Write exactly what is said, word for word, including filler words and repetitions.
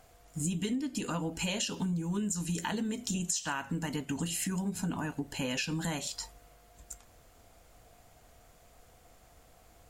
Sie bindet die Europäische Union sowie alle Mitgliedstaaten bei der Durchführung von europäischem Recht.